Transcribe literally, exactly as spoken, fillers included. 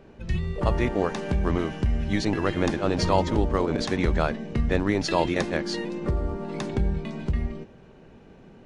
Update or remove, using the recommended uninstall tool Pro in this video guide, then reinstall D N X.